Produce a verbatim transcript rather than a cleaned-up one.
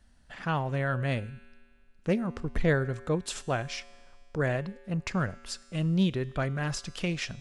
How they are made. They are prepared of goat's flesh, bread, and turnips, and kneaded by mastication.